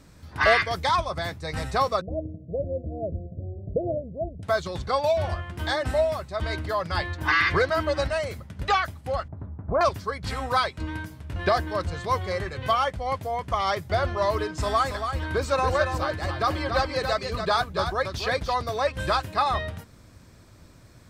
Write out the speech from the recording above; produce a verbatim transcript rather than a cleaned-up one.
Or for gallivanting until the next swinging end. Specials galore and more to make your night. Remember the name, Duckfoot. We'll treat you right. Duckfoot's is located at five four four five Bem Road in Salina. Visit our Visit website our at w w w dot the great shake on the lake dot com.